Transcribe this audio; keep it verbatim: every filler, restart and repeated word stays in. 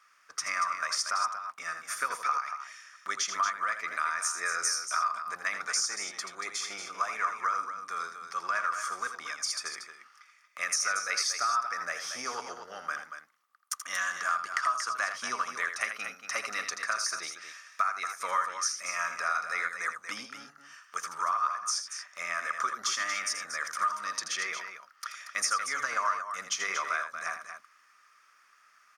the town, and they stop in Philippi, which you might recognize is um, the name of the city to which he later wrote the, the letter Philippians to. And so they stop and they heal a woman, and uh, because of that healing, they're taken taken into custody by the authorities, and uh, they're they're beaten with rods, and they're put in chains, and they're thrown into jail. And so here they are in jail, that that